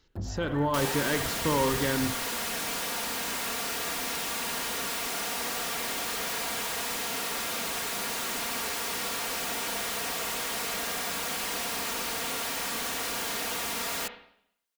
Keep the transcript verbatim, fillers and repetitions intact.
Set Y to X four again.